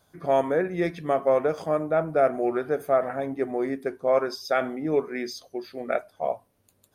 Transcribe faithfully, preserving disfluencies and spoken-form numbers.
کامل یک مقاله خواندم در مورد فرهنگ محیط کار سمی و ریزخشونت‌ها.